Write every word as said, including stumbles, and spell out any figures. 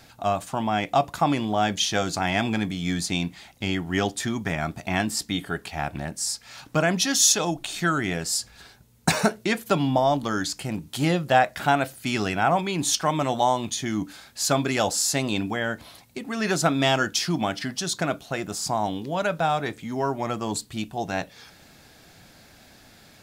Uh, for my upcoming live shows, I am going to be using a real tube amp and speaker cabinets, but I'm just so curious if the modelers can give that kind of feeling. I don't mean strumming along to somebody else singing where it really doesn't matter too much. You're just going to play the song. What about if you're one of those people that